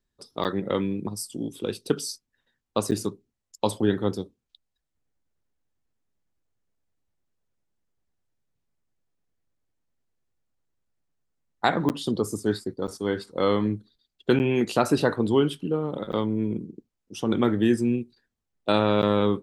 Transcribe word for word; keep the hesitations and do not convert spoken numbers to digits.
tragen. Ähm, hast du vielleicht Tipps, was ich so ausprobieren könnte? Ah, ja, gut, stimmt, das ist richtig, da hast du recht. Ähm, ich bin ein klassischer Konsolenspieler, ähm, schon immer gewesen. Äh,